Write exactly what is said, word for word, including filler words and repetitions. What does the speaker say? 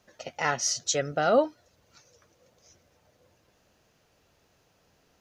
Okay, asked Jimbo.